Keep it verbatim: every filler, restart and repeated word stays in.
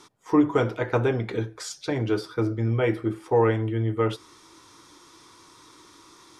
Frequent academic exchanges have been made with foreign universities.